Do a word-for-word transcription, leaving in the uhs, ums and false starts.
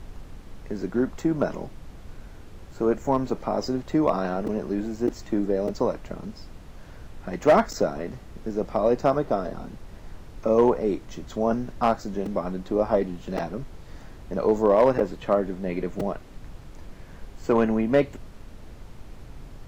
is a group two metal, so it forms a positive two ion when it loses its two valence electrons. Hydroxide is a polyatomic ion, O H. It's one oxygen bonded to a hydrogen atom, and overall it has a charge of negative one. So when we make